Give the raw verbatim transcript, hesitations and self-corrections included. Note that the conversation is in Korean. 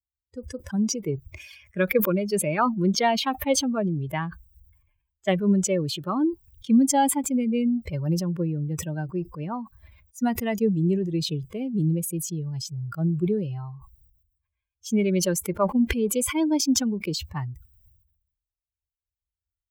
툭툭 던지듯 그렇게 보내주세요. 문자 샵 팔천 번입니다. 짧은 문자에 오십 원, 긴 문자와 사진에는 백 원의 정보 이용료 들어가고 있고요. 스마트 라디오 미니로 들으실 때 미니 메시지 이용하시는 건 무료예요. 신혜림의 저스트팝 홈페이지 사용하 신청곡 게시판